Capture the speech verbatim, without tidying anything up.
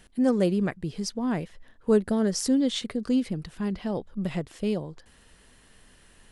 and the lady might be his wife, who had gone as soon as she could leave him to find help, but had failed.